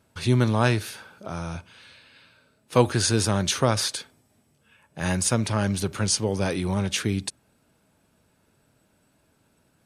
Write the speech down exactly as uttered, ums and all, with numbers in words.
Human life uh, focuses on trust, and sometimes the principle that you want to treat